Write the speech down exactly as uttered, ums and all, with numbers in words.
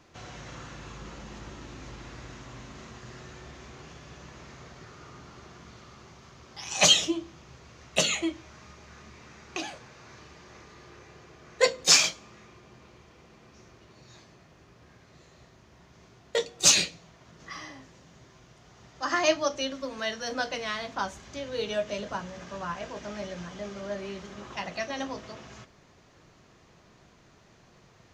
വായ പൊത്തിയിട്ട് തുമ്മരുത് എന്നൊക്കെ ഞാൻ ഫസ്റ്റ് വീഡിയോ ഇട്ടതിൽ പറഞ്ഞു. അപ്പോൾ വായ പൊത്തുന്നില്ല, എന്നാലും എന്തോ ഇടയ്ക്കൊക്കെ തന്നെ പൊത്തും.